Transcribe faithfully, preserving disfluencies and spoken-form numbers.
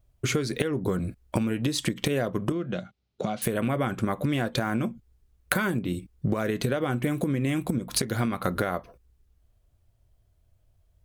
Bushozi Elgon omuri district ya Bududa kwaferamu abantu makumi atano kandi bwaretera abantu enkumi n'enkumi kutsigaho amaka gaabo.